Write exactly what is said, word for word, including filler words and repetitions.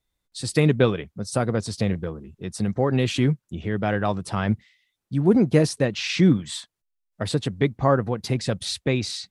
Sustainability. Let's talk about sustainability. It's an important issue. You hear about it all the time. You wouldn't guess that shoes are such a big part of what takes up space